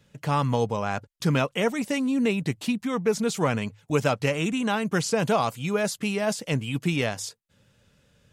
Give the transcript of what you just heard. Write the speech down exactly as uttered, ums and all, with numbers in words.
Com mobile app to mail everything you need to keep your business running with up to eighty-nine percent off U S P S and U P S.